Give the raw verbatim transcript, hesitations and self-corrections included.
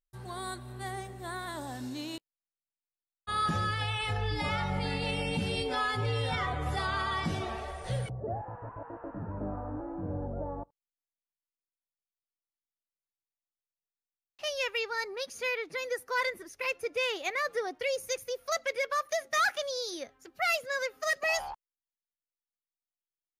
Everyone, make sure to join the squad and subscribe today, and I'll do a three sixty flip-a-dip off this balcony! Surprise, mother flippers!